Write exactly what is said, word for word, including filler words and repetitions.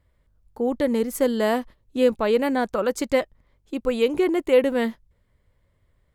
கூட்ட நெரிசல்ல என் பையன நான் தொலைச்சிட்டேன், இப்ப எங்கன்னு தேடுவேன்?